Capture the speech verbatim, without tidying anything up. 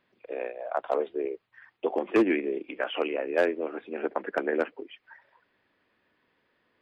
eh, a través de, do Concello e, de, e da solidaridade dos veciños de Ponte Caldelas, pois